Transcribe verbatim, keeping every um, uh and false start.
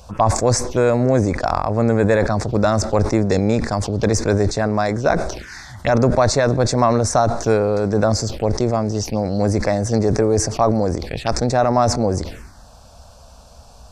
a fost muzica, având în vedere că am făcut dans sportiv de mic, am făcut treisprezece ani mai exact, iar după aceea, după ce m-am lăsat de dansul sportiv, am zis nu, muzica e în sânge, trebuie să fac muzică și atunci a rămas muzica.